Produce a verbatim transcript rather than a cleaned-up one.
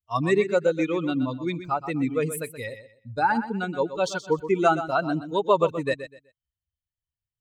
ಅಮೆರಿಕದಲ್ಲಿರೋ ನನ್ ಮಗುವಿನ ಖಾತೆ ನಿರ್ವಹಿಸಕ್ಕೆ ಬ್ಯಾಂಕ್ ನಂಗ್ ಅವಕಾಶ ಕೊಡ್ತಿಲ್ಲ ಅಂತ ನಂಗ್ ಕೋಪ ಬರ್ತಿದೆ.